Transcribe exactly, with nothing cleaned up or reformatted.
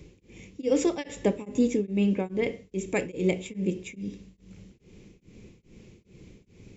He also urged the party to remain grounded despite the election victory.